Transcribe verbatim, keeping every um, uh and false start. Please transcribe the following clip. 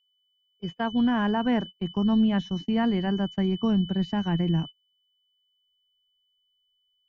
Ezaguna, halaber, ekonomia sozial eraldatzaileko enpresa garela.